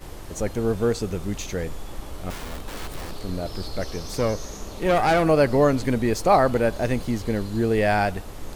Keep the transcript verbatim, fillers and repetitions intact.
It's like the reverse of the Vooch trade uh, from that perspective. So, you know, I don't know that Gordon's going to be a star, but I, I think he's going to really add